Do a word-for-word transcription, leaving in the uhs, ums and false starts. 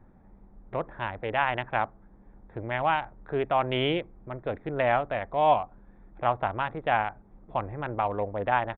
ลดหายไปได้นะครับถึงแม้ว่าคือตอนนี้มันเกิดขึ้นแล้วแต่ก็เราสามารถที่จะผ่อนให้มันเบาลงไปได้นะ